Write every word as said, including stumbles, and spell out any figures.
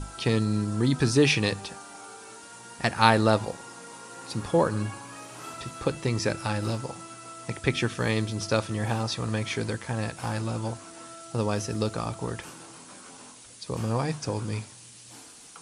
can reposition it at eye level. It's important to put things at eye level. Like picture frames and stuff in your house, you want to make sure they're kind of at eye level. Otherwise they look awkward. That's what my wife told me.